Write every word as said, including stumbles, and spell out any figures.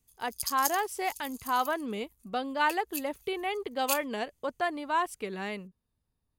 अठारह सए अंठावन मे बंगालक लेफ्टिनेंट गवर्नर ओतय निवास कयलनि।